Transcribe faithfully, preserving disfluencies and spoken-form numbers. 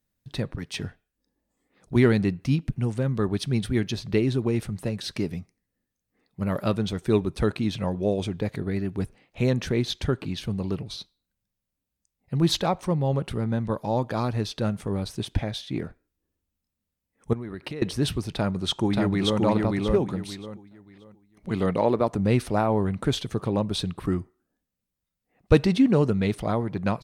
temperature. We are into deep November, which means we are just days away from Thanksgiving, when our ovens are filled with turkeys and our walls are decorated with hand-traced turkeys from the Littles. And we stop for a moment to remember all God has done for us this past year. When we were kids, this was the time of the school year we learned all about the Pilgrims. We learned all about the Mayflower and Christopher Columbus and crew. But did you know the Mayflower did not